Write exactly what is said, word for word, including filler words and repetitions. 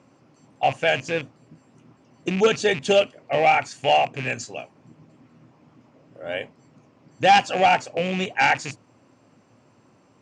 offensive in which they took Iraq's Fall Peninsula. Right? That's Iraq's only access